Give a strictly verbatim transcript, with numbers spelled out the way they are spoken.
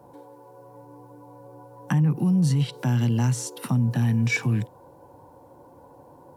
eine unsichtbare Last von deinen Schultern.